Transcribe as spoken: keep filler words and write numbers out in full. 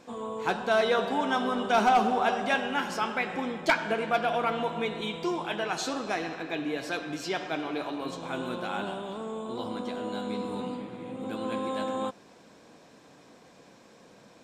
Hatta yakuna muntahahu al-jannah, sampai puncak daripada orang mukmin itu adalah surga yang akan dia disiapkan oleh Allah Subhanahu wa taala. Allahumma ja'alna minhum. Mudah-mudahan kita termasuk